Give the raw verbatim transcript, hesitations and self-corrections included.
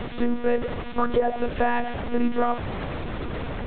stupid. Forget the fact that he dropped